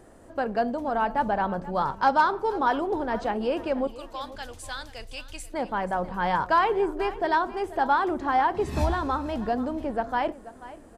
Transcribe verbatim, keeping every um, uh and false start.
पर गंदम और आटा बरामद हुआ। अवाम को मालूम होना चाहिए कि मुल्क और कौम का नुकसान करके किसने फायदा उठाया। कायद हिज़्ब इख्तिलाफ ने सवाल उठाया कि सोलह माह में गंदम के ज़खायर